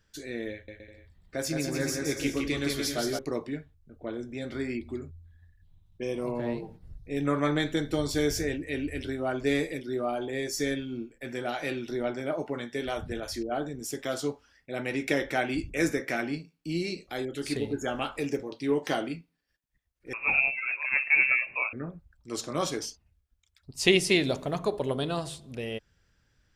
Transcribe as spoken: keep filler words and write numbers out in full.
Eh, casi, casi ningún equipo, equipo tiene su estadio su... propio, lo cual es bien ridículo. Pero okay. eh, normalmente entonces el, el, el rival de el rival es el, el, de la, el rival de la oponente de la, de la ciudad. En este caso, el América de Cali es de Cali y hay otro equipo sí. que se llama el Deportivo Cali. Eh, ¿no? ¿Los conoces? Sí, sí, los conozco por lo menos de